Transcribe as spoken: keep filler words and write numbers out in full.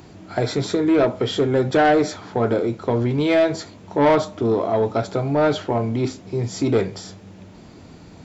I sincerely apologise for the inconvenience caused to our customers from these incidents